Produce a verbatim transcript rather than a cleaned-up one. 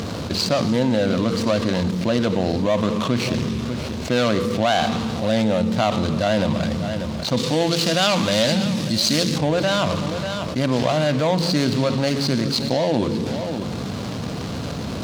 There's something in there that looks like an inflatable rubber cushion, fairly flat, laying on top of the dynamite. So pull the shit out, man. You see it? Pull it out. Yeah, but what I don't see is what makes it explode.